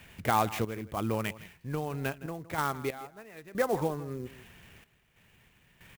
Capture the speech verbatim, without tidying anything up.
calcio per il pallone non, non cambia. Daniele, ti abbiamo con